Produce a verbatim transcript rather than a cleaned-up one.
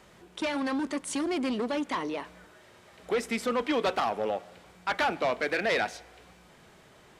che è una mutazione dell'uva Italia. Questi sono più da tavolo, accanto a Pederneiras.